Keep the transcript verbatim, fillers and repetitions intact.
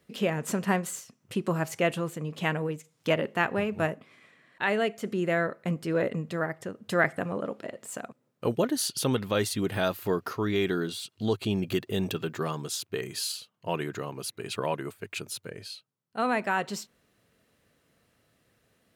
Yeah, sometimes people have schedules and you can't always get it that way, but I like to be there and do it and direct direct them a little bit. So, what is some advice you would have for creators looking to get into the drama space, audio drama space, or audio fiction space? Oh my God, just